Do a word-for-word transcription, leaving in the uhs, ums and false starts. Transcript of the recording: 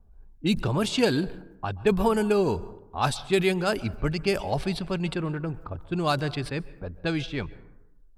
ఈ కమర్షియల్ అద్దె భవనంలో ఆశ్చర్యంగా ఇప్పటికే ఆఫీసు ఫర్నిచర్ ఉండటం ఖర్చును ఆదా చేసే పెద్ద విషయం.